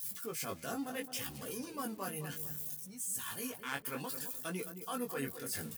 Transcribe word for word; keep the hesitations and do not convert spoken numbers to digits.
को शब्द मलाई ठ्याम्मै मन परेन। यी साह्रै आक्रामक अनि अनुपयुक्त छन्।